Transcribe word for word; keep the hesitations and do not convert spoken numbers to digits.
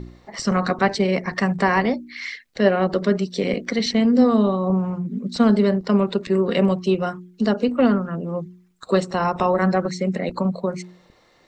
sono capace a cantare, però dopodiché crescendo mh, sono diventata molto più emotiva. Da piccola non avevo questa paura, andavo sempre ai concorsi.